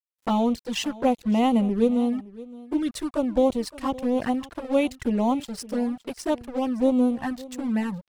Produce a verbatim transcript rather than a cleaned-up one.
found the shipwrecked men and women, whom he took on board his cutter and conveyed to Launceston, except one woman and two men.